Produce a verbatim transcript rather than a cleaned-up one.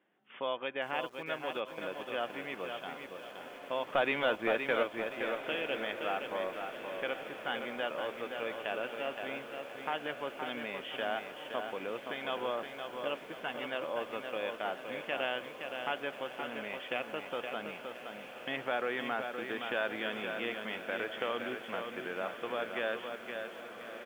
فاقد هر گونه مداخلت جوی میباشند. آخرین وضعیت ترافیکی سایر محورها ترافیک سنگین در آزادراه کرج قزوین، حل فاصله مهرشهر تا پل حسین آباد، ترافیک سنگین در آزادراه قزوین کرج، حل فاصله مهرشهر تا ساسانی. محورهای مسدود شریانی یک، محور چالوس مسیر رفت و برگشت،